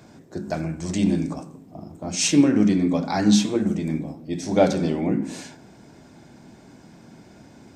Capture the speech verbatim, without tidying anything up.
그 땅을 누리는 것, 그러니까 쉼을 누리는 것, 안식을 누리는 것, 이 두 가지 내용을